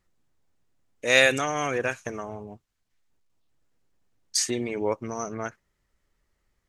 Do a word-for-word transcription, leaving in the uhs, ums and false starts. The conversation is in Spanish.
Eh, no, vieras que no, no. Sí, mi voz no, no es.